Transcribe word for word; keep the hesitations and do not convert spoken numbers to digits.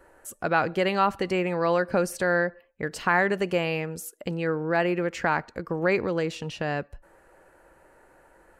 It's about getting off the dating roller coaster. You're tired of the games and you're ready to attract a great relationship.